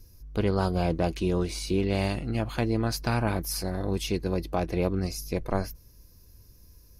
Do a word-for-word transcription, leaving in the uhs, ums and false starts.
Прилагая такие усилия, необходимо стараться учитывать потребности простых